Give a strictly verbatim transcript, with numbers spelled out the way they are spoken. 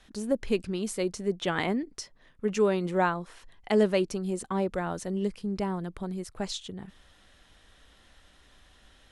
does the pygmy say to the giant?" rejoined Ralph, elevating his eyebrows and looking down upon his questioner.